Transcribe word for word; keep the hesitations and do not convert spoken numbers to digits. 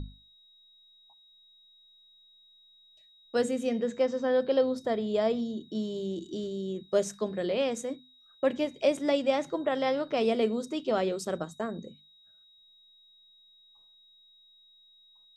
Pues si sientes que eso es algo que le gustaría y, y, y pues cómprale ese, porque es, es- la idea es comprarle algo que a ella le guste y que vaya a usar bastante.